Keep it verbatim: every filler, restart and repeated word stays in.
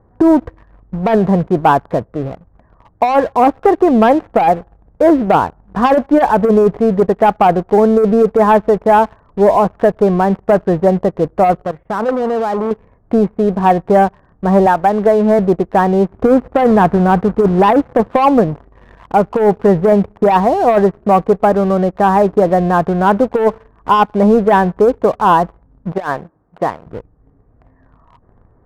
टूट बंधन की बात करती है। और ऑस्कर के मंच पर इस बार भारतीय अभिनेत्री दीपिका पादुकोण ने भी इतिहास रचा। वो ऑस्कर के मंच पर प्रेजेंटर के तौर पर शामिल होने वाली तीसरी भारतीय महिला बन गई हैं। दीपिका ने स्टेज पर नाटू नाटू के लाइव परफॉर्मेंस को प्रेजेंट किया है और इस मौके पर उन्होंने कहा है कि अगर नाटू नाटू को आप नहीं जानते तो आज जान जाएंगे।